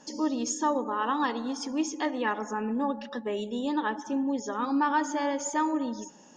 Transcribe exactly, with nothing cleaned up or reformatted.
Ur yessaweḍ ara ar yiswi-s ad yerẓ amennuɣ n Yiqbayliyen ɣef timmuzɣa, ma ɣas ar ass-a ur yegzi.